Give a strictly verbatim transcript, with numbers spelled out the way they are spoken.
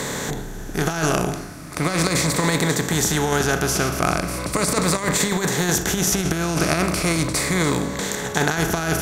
Evilo. Congratulations for making it to P C Wars Episode five. First up is Archie with his P C build M K two, an i five